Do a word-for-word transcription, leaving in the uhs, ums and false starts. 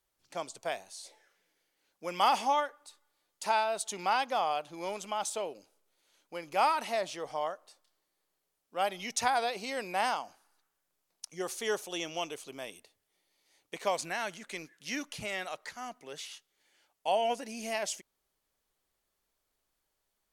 comes to pass. When my heart ties to my God who owns my soul, when God has your heart, right, and you tie that here now, you're fearfully and wonderfully made. Because now you can, you can accomplish all that he has for you.